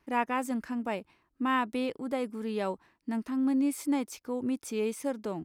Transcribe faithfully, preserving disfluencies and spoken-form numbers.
रागा जोंखांबाय मा बे उदायगुरियाव नोंथांमोननि सिनायथिखौ मिथियै सोर दं